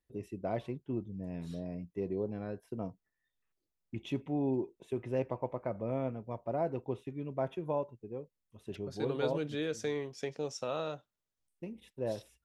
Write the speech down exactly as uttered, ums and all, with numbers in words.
tem cidade, tem tudo, né? né? Interior não é nada disso, não. E tipo, se eu quiser ir pra Copacabana, alguma parada, eu consigo ir no bate e volta, entendeu? Ou seja, eu Tipo assim, vou e no mesmo volto, dia, sem, sem cansar. sem estresse.